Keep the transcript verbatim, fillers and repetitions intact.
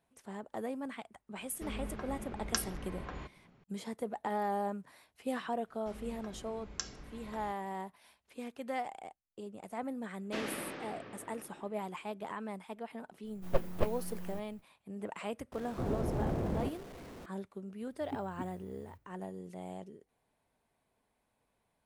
فهابقى دايما ح... بحس ان حياتي كلها هتبقى كسل كده، مش هتبقى فيها حركة، فيها نشاط، فيها فيها كده، يعني اتعامل مع الناس، آه، اسال صحابي على حاجه، اعمل عن حاجه واحنا واقفين، تواصل كمان. ان تبقى حياتك كلها خلاص بقى اونلاين على الكمبيوتر او على ال على ال